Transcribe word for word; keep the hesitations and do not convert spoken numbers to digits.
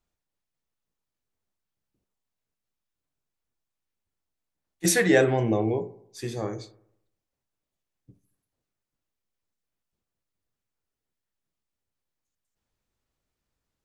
¿Qué sería el mondongo? Sí, sabes.